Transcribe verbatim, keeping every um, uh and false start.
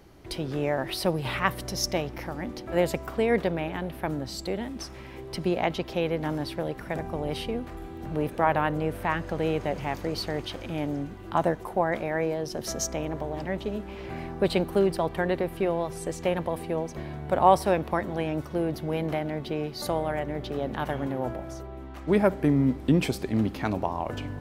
to year, so we have to stay current. There's a clear demand from the students to be educated on this really critical issue. We've brought on new faculty that have research in other core areas of sustainable energy, which includes alternative fuels, sustainable fuels, but also importantly includes wind energy, solar energy, and other renewables. We have been interested in mechanobiology.